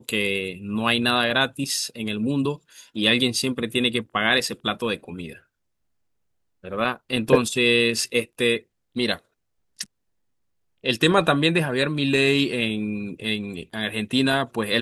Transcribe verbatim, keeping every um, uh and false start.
que no hay nada gratis en el mundo y alguien siempre tiene que pagar ese plato de comida, ¿verdad? Entonces, este, mira, el tema también de Javier Milei en, en Argentina, pues él